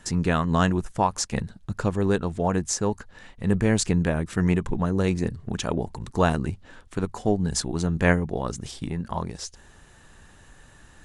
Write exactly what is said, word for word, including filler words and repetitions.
gown lined with foxskin, a coverlet of wadded silk, and a bearskin bag for me to put my legs in, which I welcomed gladly, for the coldness was unbearable as the heat in August.